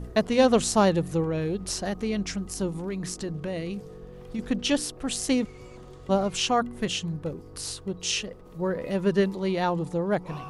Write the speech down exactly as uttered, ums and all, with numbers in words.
At the other side of the roads, at the entrance of Ringstead Bay, you could just perceive of shark fishing boats, which were evidently out of the reckoning.